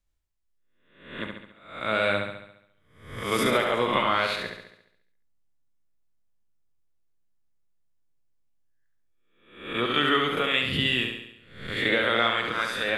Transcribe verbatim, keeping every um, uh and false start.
É... Vou usar com a roupa mágica. E outro jogo também que eu cheguei a jogar muito mais perto.